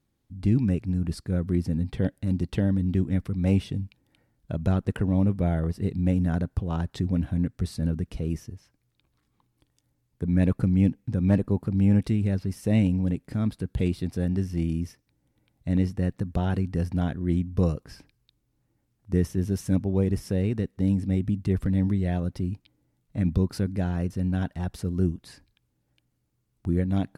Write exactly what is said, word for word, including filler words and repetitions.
do make new discoveries and, inter- and determine new information about the coronavirus, it may not apply to one hundred percent of the cases. The medical, commun- the medical community has a saying when it comes to patients and disease, and is that the body does not read books. This is a simple way to say that things may be different in reality, and books are guides and not absolutes. We are not